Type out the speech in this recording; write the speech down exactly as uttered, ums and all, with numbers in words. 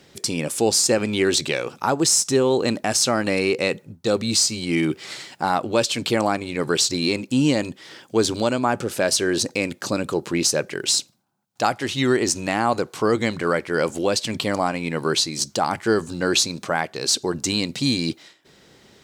A full seven years ago, I was still an S R N A at W C U, uh, Western Carolina University, and Ian was one of my professors and clinical preceptors. Doctor Huer is now the program director of Western Carolina University's Doctor of Nursing Practice, or D N P,